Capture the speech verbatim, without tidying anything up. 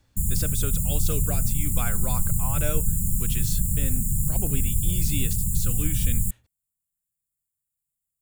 This episode's also brought to you by Rock Auto, which has been probably the easiest solution